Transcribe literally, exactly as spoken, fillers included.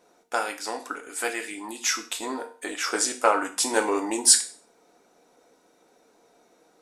Par exemple, Valeri Nichushkin est choisi par le Dynamo Minsk.